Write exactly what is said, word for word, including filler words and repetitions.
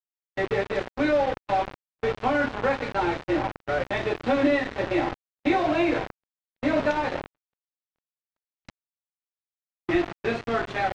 if, if we'll uh, learn to recognize Him right. and to tune in to Him, He'll lead us. He'll guide us. In this third chapter